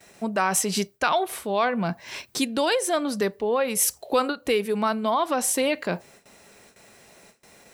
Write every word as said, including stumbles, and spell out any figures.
mudasse de tal forma que dois anos depois, quando teve uma nova seca,